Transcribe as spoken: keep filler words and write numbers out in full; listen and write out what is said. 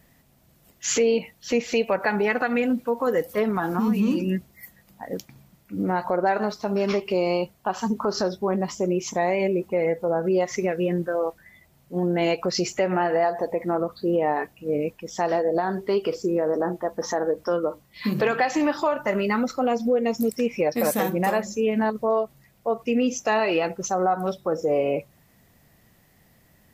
Sí, sí, sí, por cambiar también un poco de tema, ¿no? Uh-huh. Y acordarnos también de que pasan cosas buenas en Israel y que todavía sigue habiendo un ecosistema de alta tecnología que, que sale adelante y que sigue adelante a pesar de todo. Uh-huh. Pero casi mejor terminamos con las buenas noticias para Exacto. terminar así en algo optimista. Y antes hablamos pues de